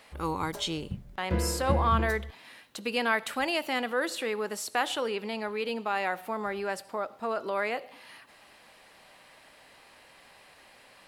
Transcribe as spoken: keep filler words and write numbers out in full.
org. I'm so honored to begin our twentieth anniversary with a special evening, a reading by our former U S Poet Laureate,